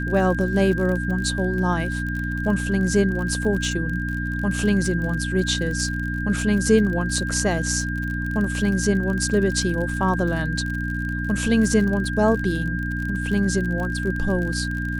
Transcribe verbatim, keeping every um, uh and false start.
well, the labor of one's whole life. One flings in one's fortune, one flings in one's riches, one flings in one's success, one flings in one's liberty or fatherland, one flings in one's well-being, one flings in one's repose,